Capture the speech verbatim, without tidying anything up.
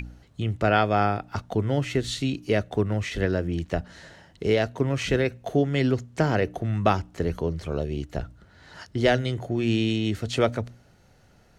imparava a conoscersi e a conoscere la vita e a conoscere come lottare, combattere contro la vita. Gli anni in cui faceva cap-